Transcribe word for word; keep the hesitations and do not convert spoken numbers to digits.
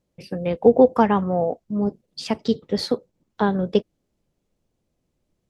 ですね。午後からも、もうシャキッとそ、あの、で、